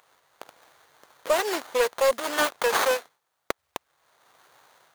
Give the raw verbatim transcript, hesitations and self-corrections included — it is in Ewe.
Va mi ƒle kɔ ɖo na teƒe.